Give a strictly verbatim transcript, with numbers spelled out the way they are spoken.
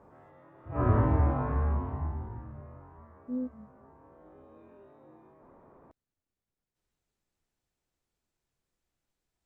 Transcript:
อืม